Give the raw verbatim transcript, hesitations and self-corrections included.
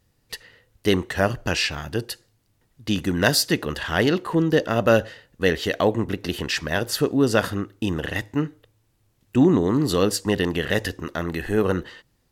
dem Körper schadet, die Gymnastik und Heilkunde aber, welche augenblicklichen Schmerz verursachen, ihn retten? Du nun sollst mir den Geretteten angehören,